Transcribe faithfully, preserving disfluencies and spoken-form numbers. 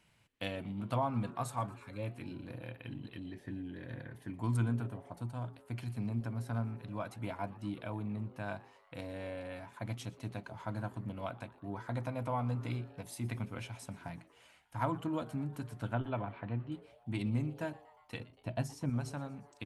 آم، طبعا من اصعب الحاجات ال- ال- اللي في ال- في الجولز اللي انت بتبقى حاططها، فكره ان انت مثلا الوقت بيعدي، او ان انت آه، حاجه تشتتك او حاجه تاخد من وقتك. وحاجه تانية طبعا ان انت ايه نفسيتك ما تبقاش احسن حاجه. فحاول طول الوقت ان انت تتغلب على الحاجات دي بان انت ت- تقسم مثلا